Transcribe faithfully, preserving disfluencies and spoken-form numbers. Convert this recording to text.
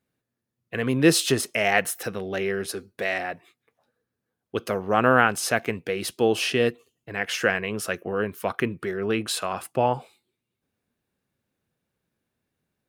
And I mean, this just adds to the layers of bad. With the runner on second base bullshit and extra innings like we're in fucking beer league softball.